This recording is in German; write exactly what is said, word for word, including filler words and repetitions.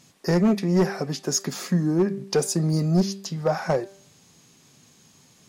Irgendwie habe ich das Gefühl, dass sie mir nicht die Wahrheit